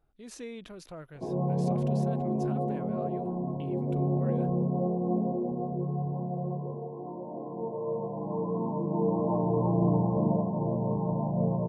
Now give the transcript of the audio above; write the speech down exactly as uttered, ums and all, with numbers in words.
You see, Toastarchus, the softer settlements have their value, even to a warrior.